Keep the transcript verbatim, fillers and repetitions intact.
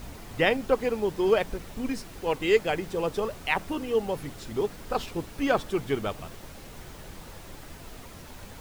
গ্যাংটকের মতো একটা টুরিস্ট স্পটে গাড়ি চলাচল এত নিয়ম মাফিক ছিল তা সত্যি আশ্চর্যের ব্যাপার।